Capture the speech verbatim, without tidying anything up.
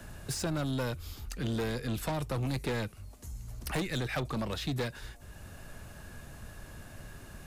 السنة الفارطة هناك هيئة للحوكمة الرشيدة